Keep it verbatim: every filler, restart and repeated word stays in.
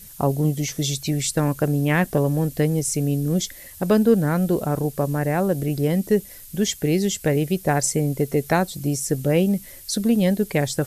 Alguns dos fugitivos estão a caminhar pela montanha seminus, abandonando a roupa amarela brilhante dos presos para evitar serem detectados, disse Bain, sublinhando que esta